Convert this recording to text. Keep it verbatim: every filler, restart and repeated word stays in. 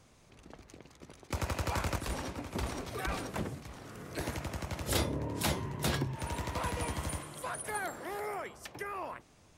Motherfucker! Oh, he's gone!